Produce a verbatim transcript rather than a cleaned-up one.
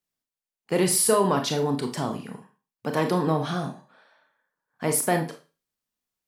There is so much I want to tell you, but I don't know how. I spent